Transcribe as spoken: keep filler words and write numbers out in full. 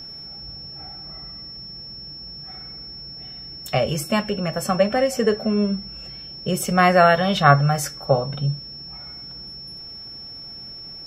É, isso tem a pigmentação bem parecida com esse mais alaranjado, mais cobre.